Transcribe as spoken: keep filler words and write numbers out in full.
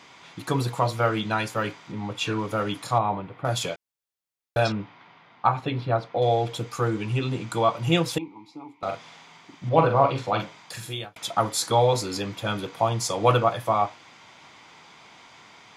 he comes across very nice, very mature, very calm under pressure. Um, I think he has all to prove, and he'll need to go out and he'll think to himself that, what about if like Kvyat outscores us in terms of points, or what about if our